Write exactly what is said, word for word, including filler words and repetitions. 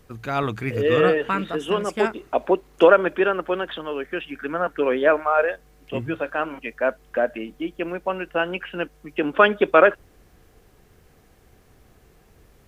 Άλλο Κρήτη ε, τώρα. Στη σεζόν, από, από, τώρα με πήραν από ένα ξενοδοχείο, συγκεκριμένα από το Royal Mare, το mm. οποίο θα κάνουν και κάτι, κάτι εκεί και μου είπαν ότι θα ανοίξουν και μου φάνηκε παράξενο.